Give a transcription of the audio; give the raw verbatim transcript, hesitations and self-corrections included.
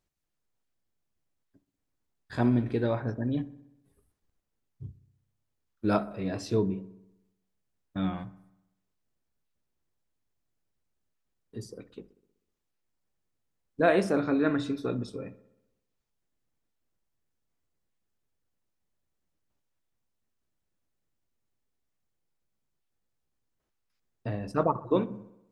خمن كده واحدة تانية. لا، هي اثيوبيا. اه. اسأل كده. لا، اسأل، خلينا ماشيين سؤال بسؤال. آه سبعة أظن.